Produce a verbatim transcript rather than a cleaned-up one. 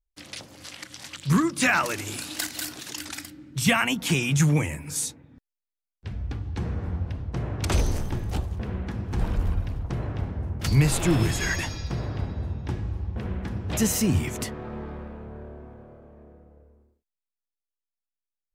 Brutality. Johnny Cage wins. Mister Wizard. Deceived.